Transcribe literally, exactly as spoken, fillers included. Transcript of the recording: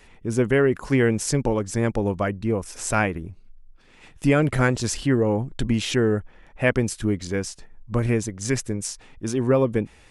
is a very clear and simple example of ideal society. The unconscious hero, to be sure, happens to exist, but his existence is irrelevant